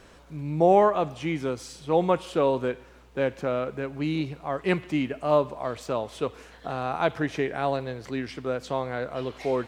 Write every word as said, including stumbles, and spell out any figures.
more of Jesus, so much so that that uh, that we are emptied of ourselves. So uh, I appreciate Alan and his leadership of that song. I, I look forward